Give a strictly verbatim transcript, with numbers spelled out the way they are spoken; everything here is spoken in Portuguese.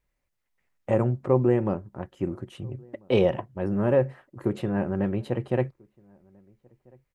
Era um problema aquilo que eu tinha. Era, mas não era. O que eu tinha na, na minha mente era que era